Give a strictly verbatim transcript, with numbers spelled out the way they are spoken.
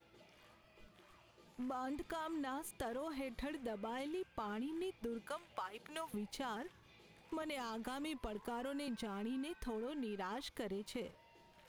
બાંધકામના સ્તરો હેઠળ દબાયેલી પાણીની દુર્ગમ પાઇપનો વિચાર મને આગામી પડકારોને જાણીને થોડો નિરાશ કરે છે.